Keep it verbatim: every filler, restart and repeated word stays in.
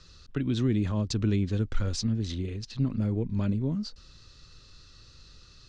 but it was really hard to believe that a person of his years did not know what money was.